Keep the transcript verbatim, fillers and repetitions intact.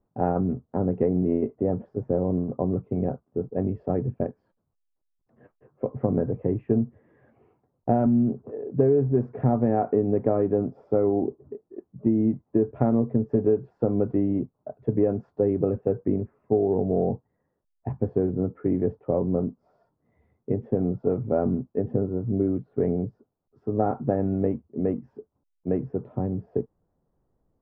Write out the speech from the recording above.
Um, and again, the, the emphasis there on, on looking at the, any side effects from, from medication. Um, there is this caveat in the guidance. So the, the panel considered somebody to be unstable if there's been four or more episodes in the previous twelve months in terms of um, in terms of mood swings. So that then make, makes makes the time six